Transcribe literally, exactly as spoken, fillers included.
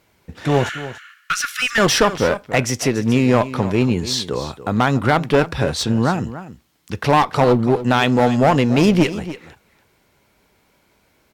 Go on. As a female shopper exited a New York convenience store, a man grabbed her purse and ran. The clerk called nine one one immediately.